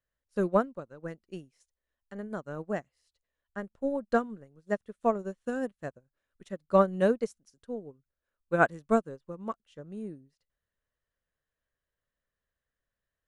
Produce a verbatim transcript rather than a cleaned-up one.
So one brother went east, and another west, and poor Dummling was left to follow the third feather, which had gone no distance at all, whereat his brothers were much amused.